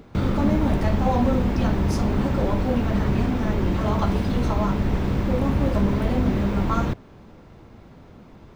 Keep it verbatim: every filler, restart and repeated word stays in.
ก็ไม่เหมือนกันเพราะว่ามึงอย่างสมมติถ้าเกิดว่ากูมีปัญหาที่ทำงานหรือทะเลาะกับพี่ๆเขาอ่ะกูก็คุยกับมึงไม่ได้เหมือนเดิมแล้วป่ะ